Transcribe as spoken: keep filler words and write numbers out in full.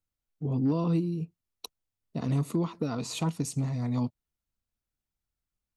والله يعني هو في واحدة بس مش عارف اسمها يعني هو.